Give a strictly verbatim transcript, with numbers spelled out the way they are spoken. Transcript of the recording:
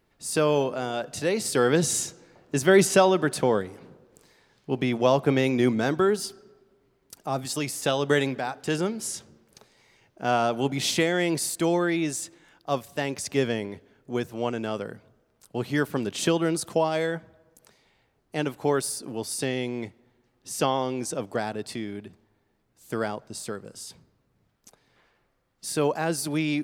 So uh, today's service is very celebratory. We'll be welcoming new members, obviously celebrating baptisms. Uh, we'll be sharing stories of Thanksgiving with one another. We'll hear from the children's choir, and of course, we'll sing songs of gratitude throughout the service. So as we